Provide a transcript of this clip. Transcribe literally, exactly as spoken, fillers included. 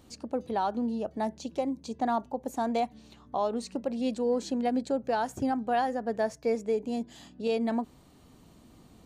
इसके ऊपर फैला दूँगी अपना चिकन जितना आपको पसंद है। और उसके ऊपर ये जो शिमला मिर्च और प्याज थी ना, बड़ा ज़बरदस्त टेस्ट देती हैं। ये नमक